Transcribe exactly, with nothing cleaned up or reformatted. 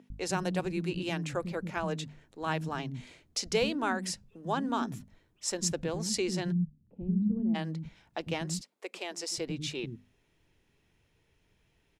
is on the W B E N Trocaire College Live Line. Today marks one month since the Bills' season came to an end against the Kansas City Chiefs.